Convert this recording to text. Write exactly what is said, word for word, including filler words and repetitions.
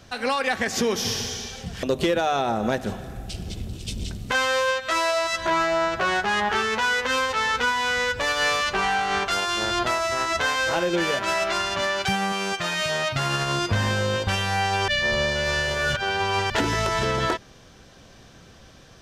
Gloria a Jesús. Cuando quiera, maestro. Aleluya.